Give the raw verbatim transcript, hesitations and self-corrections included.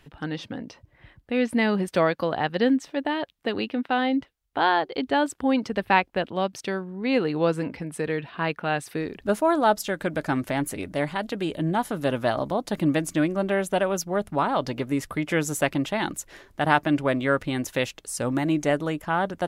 punishment. There is no historical evidence for that that we can find, but it does point to the fact that lobster really wasn't considered high-class food. Before lobster could become fancy, there had to be enough of it available to convince New Englanders that it was worthwhile to give these creatures a second chance. That happened when Europeans fished so many deadly cod that